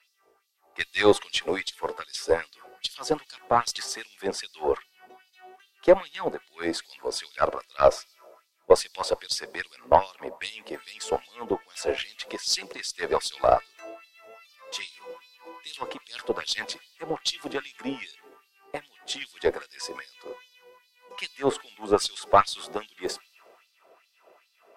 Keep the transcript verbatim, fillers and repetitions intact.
Que Deus continue te fortalecendo, te fazendo capaz de ser um vencedor. Que amanhã ou depois, quando você olhar para trás, você possa perceber o enorme bem que vem somando com essa gente que sempre esteve ao seu lado. Tio, tê-lo aqui perto da gente é motivo de alegria, é motivo de agradecimento. Que Deus conduza seus passos dando-lhe